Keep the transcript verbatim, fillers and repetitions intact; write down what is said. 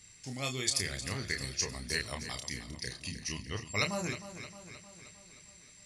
Fumado este año el de Nelson Mandela, Martin Luther King junior, o la madre.